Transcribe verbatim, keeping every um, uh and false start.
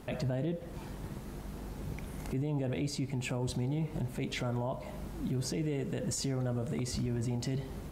activated. You then go to E C U controls menu and feature unlock. You'll see there that the serial number of the E C U is entered.